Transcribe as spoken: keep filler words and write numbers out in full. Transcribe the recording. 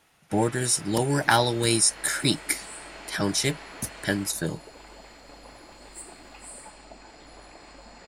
Borders Lower Alloways Creek Township, Pennsville.